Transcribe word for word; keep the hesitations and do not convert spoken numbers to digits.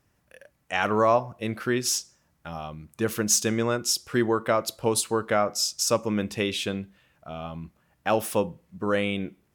Adderall increase, um, different stimulants, pre-workouts, post-workouts, supplementation, um, alpha brain